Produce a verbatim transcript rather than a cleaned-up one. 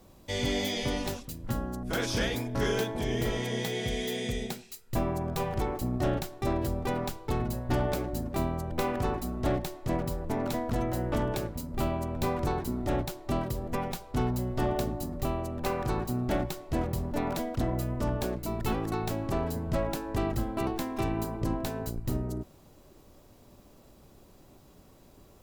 Ich verschenke dich.